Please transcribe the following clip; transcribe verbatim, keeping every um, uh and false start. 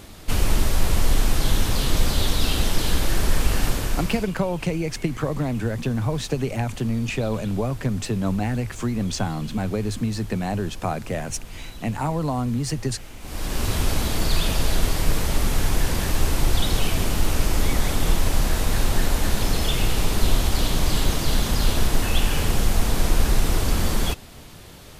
I'm Kevin Cole, K E X P Program Director and host of the afternoon show, and welcome to Nomadic Freedom Sounds, my latest Music That Matters podcast, an hour-long music disc.